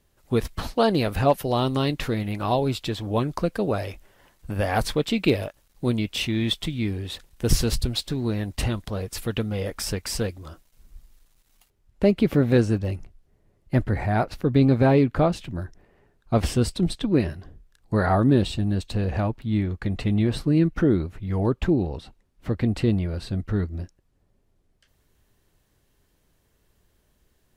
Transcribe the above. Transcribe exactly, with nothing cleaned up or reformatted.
with plenty of helpful online training always just one click away. That's what you get when you choose to use the Systems to Win templates for DMAIC Six Sigma. Thank you for visiting, and perhaps for being a valued customer of Systems to Win, where our mission is to help you continuously improve your tools for continuous improvement.